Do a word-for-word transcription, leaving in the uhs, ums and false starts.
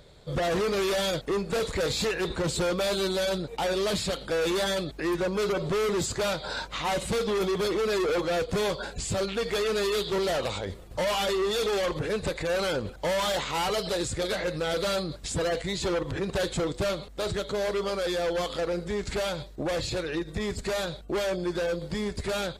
baahinaya in dadka shicibka Somaliland ay la shaqeeyaan ciidamada booliska xaafad waliba inay ogaato saldhigga inay iyagu leedahay oo ay iyagu warbixinta keenaan oo ay xaaladda iskaga xidhnaadaan saraakiisha warbixinta joogta dadka ka hor imanaya waa qarandiidka waa sharci diidka waa nidaam diidka